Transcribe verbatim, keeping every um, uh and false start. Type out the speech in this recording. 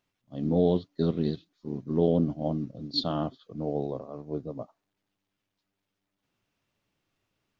Mae modd gyrru'r trwy'r lôn hon yn saff yn ôl yr arwydd yma.